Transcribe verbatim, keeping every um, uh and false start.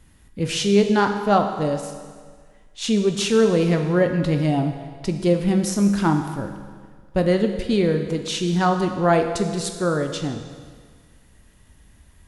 If she had not felt this, she would surely have written to him to give him some comfort, but it appeared that she held it right to discourage him.